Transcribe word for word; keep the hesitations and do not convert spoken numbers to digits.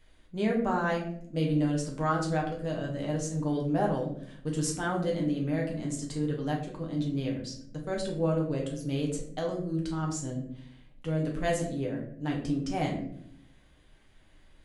Nearby may be noticed a bronze replica of the Edison Gold Medal, which was founded in the American Institute of Electrical Engineers, the first award of which was made to Elihu Thomson during the present year, nineteen ten.